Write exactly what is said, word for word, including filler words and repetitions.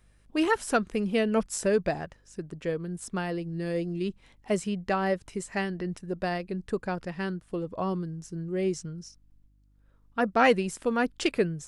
"We have something here not so bad," said the German, smiling knowingly, as he dived his hand into the bag and took out a handful of almonds and raisins. "I buy these for my chickens,"